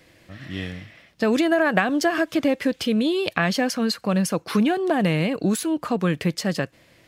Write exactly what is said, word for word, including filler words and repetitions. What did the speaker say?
예. 자, 우리나라 남자 하키 대표팀이 아시아 선수권에서 구 년 만에 우승컵을 되찾았.